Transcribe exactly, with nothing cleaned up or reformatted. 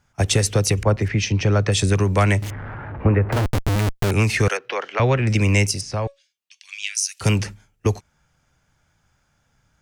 Acea situație poate fi și în celelalte așezări urbane unde traficul înfiorător la orele dimineții sau după amiază când locul